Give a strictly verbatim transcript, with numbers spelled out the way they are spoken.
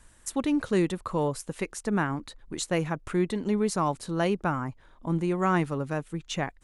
This would include, of course, the fixed amount which they had prudently resolved to lay by on the arrival of every cheque.